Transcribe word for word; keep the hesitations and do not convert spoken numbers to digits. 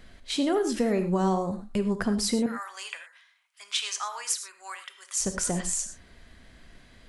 She knows very well it will come sooner or later, and she is always rewarded with success.